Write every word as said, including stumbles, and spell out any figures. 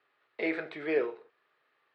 Eventueel.